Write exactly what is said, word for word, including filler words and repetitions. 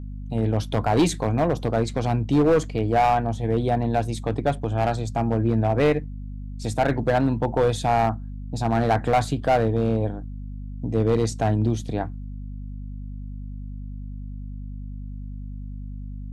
eh, los tocadiscos, ¿no? Los tocadiscos antiguos que ya no se veían en las discotecas, pues ahora se están volviendo a ver. Se está recuperando un poco esa, esa manera clásica de ver, de ver esta industria.